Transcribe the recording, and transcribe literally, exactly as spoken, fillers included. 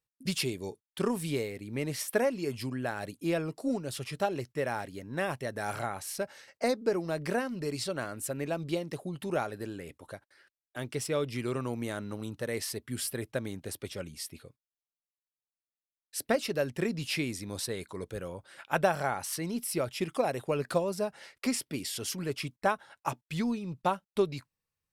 Dicevo, trovieri, menestrelli e giullari e alcune società letterarie nate ad Arras ebbero una grande risonanza nell'ambiente culturale dell'epoca, anche se oggi i loro nomi hanno un interesse più strettamente specialistico. Specie dal tredicesimo secolo, però, ad Arras iniziò a circolare qualcosa che spesso sulle città ha più impatto di